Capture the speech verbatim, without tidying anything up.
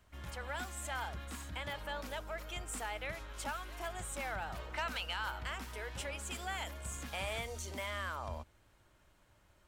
Terrell Suggs, N F L Network insider Tom Pelissero. Coming up, actor Tracy Letts. And now...